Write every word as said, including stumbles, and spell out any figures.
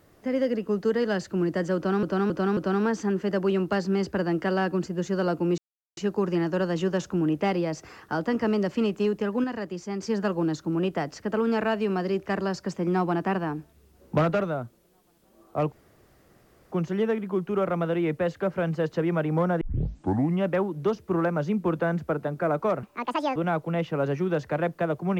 El Ministeri d'Agricultura i les comunitats autònomes s'han fet avui un pas més per tancar la constitució de la Comissió Coordinadora d'Ajudes Comunitàries. El tancament definitiu té algunes reticències d'algunes comunitats. Catalunya Ràdio, Madrid, Carles Castellnou, bona tarda. Bona tarda. El conseller d'Agricultura, Ramaderia i Pesca, Francesc Xavier Marimón, ha dit que Catalunya veu dos problemes importants per tancar l'acord. Donar a conèixer les ajudes que rep cada comunitat